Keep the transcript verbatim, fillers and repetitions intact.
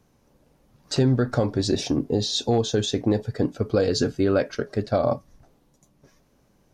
Timbre composition is also significant for players of the electric guitar.